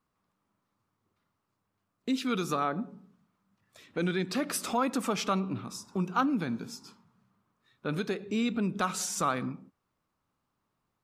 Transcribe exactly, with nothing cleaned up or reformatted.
Ich würde sagen, wenn du den Text heute verstanden hast und anwendest, dann wird er eben das sein,